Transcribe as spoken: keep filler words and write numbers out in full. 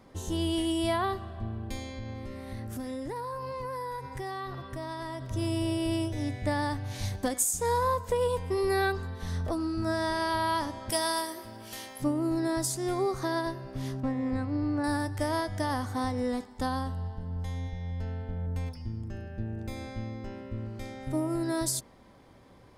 Iya, walang makakakita pagsapit ng umaga. Punas luha, walang makakahalata. Punas